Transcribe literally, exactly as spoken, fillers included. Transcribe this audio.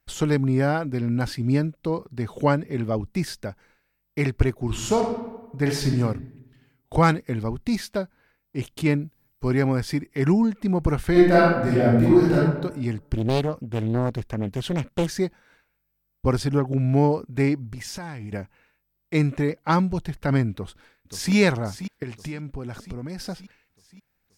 solemnidad del nacimiento de Juan el Bautista, el precursor del Señor. Juan el Bautista es quien, podríamos decir, el último profeta del Antiguo Testamento y el primero del Nuevo Testamento. Es una especie, por decirlo de algún modo, de bisagra entre ambos testamentos. Cierra el tiempo de las promesas